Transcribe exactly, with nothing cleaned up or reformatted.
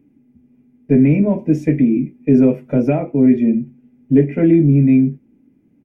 The name of the city is of Kazakh origin, literally meaning